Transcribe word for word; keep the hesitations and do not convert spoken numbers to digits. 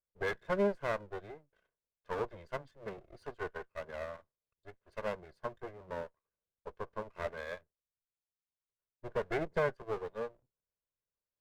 내 편인 사람들이 적어도 이삼십 명 있어줘야 될 거 아니야. 그 사람이 성격이 뭐 어떻든 간에. 그러니까 내 입장에서 보면은